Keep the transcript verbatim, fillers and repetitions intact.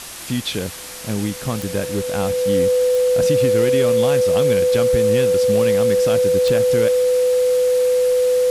future, and we can't do that without you. I see she's already online, so I'm going to jump in here this morning. I'm excited to chat to her.